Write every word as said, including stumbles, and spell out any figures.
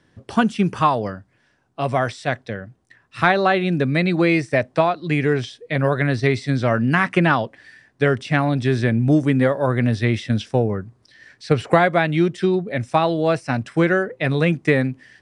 punching power of our sector, highlighting the many ways that thought leaders and organizations are knocking out their challenges and moving their organizations forward. Subscribe on YouTube and follow us on Twitter and LinkedIn